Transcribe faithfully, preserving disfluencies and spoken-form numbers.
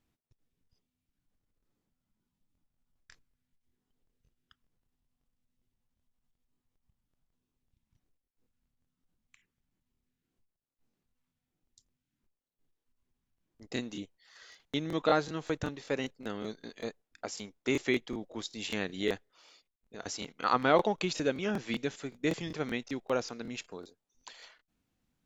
Entendi. E no meu caso não foi tão diferente, não. Eu, é, assim, ter feito o curso de engenharia, assim, a maior conquista da minha vida foi definitivamente o coração da minha esposa.